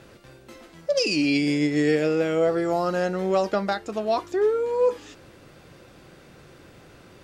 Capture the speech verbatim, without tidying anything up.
Hello everyone and welcome back to the walkthrough.